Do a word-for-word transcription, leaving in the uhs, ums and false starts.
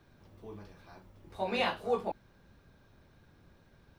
พูดมาเถอะครับผมไม่อยากพูดผม